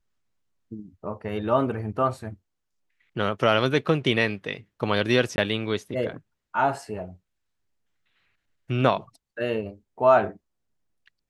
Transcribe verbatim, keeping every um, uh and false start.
Ok, Londres, entonces. No, pero hablamos de continente, con mayor diversidad Ok, lingüística. Asia, no No, sé, ¿cuál?